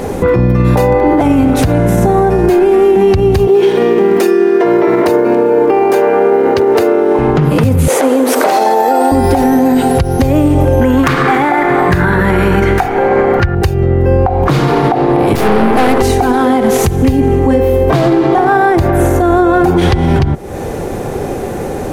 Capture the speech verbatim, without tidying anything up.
Playing tricks on me. It seems colder lately at night, and I try to sleep with the lights on.